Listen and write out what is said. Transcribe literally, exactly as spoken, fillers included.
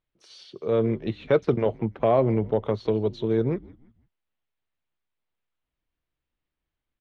Ähm, ich hätte noch ein paar, wenn du Bock hast, darüber zu reden.